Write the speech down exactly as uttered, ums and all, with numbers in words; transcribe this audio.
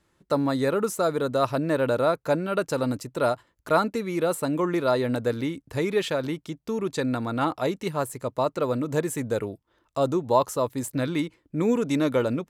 ತಮ್ಮ ಎರಡು ಸಾವಿರದ ಹನ್ನೆರಡರ ಕನ್ನಡ ಚಲನಚಿತ್ರ ಕ್ರಾಂತಿವೀರ ಸಂಗೊಳ್ಳಿ ರಾಯಣ್ಣದಲ್ಲಿ ಧೈರ್ಯಶಾಲಿ ಕಿತ್ತೂರು ಚೆನ್ನಮ್ಮನ ಐತಿಹಾಸಿಕ ಪಾತ್ರವನ್ನು ಧರಿಸಿದ್ದರು, ಅದು ಬಾಕ್ಸ್ ಆಫೀಸ್ನಲ್ಲಿ ನೂರು ದಿನಗಳನ್ನು